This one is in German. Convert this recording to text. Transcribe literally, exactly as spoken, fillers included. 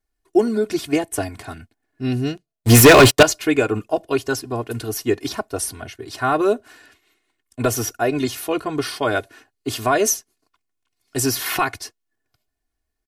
unmöglich wert sein kann. Mhm. Wie sehr euch das triggert und ob euch das überhaupt interessiert. Ich habe das zum Beispiel. Ich habe, und das ist eigentlich vollkommen bescheuert, ich weiß, es ist Fakt,